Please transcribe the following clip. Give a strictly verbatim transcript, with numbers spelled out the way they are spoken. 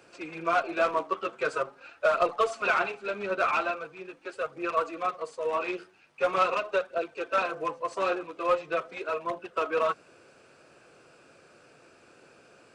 فيهما إلى منطقة كسب. القصف العنيف لم يهدأ على مدينة كسب براجمات الصواريخ، كما ردت الكتائب والفصائل المتواجدة في المنطقة براسها.